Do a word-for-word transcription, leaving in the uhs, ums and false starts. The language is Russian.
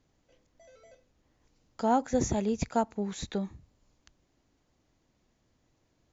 как засолить капусту